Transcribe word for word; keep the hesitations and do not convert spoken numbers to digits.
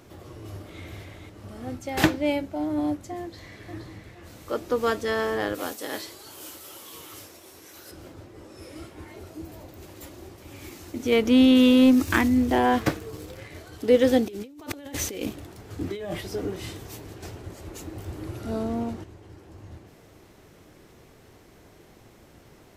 বাজার রে বাজার, কত বাজার আর বাজার। যে ডিম আন্ডা দুই ডজন ডিম। ডিম কত করে রাখছে? ডিম একশো চল্লিশ। ও